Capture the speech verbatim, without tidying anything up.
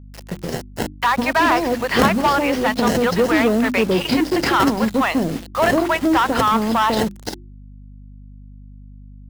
Pack your bags with high-quality essentials you'll be wearing for vacations to come with Quince. Go to quince dot com slash